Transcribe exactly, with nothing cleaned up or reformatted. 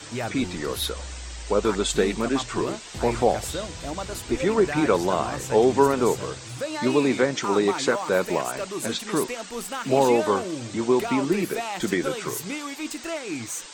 Repeat to yourself whether the statement is true or false. If you repeat a lie over and over, you will eventually accept that lie as true. Moreover, you will believe it to be the truth.